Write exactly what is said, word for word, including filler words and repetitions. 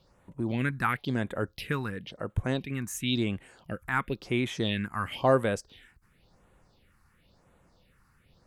We want to document our tillage, our planting and seeding, our application, our harvest.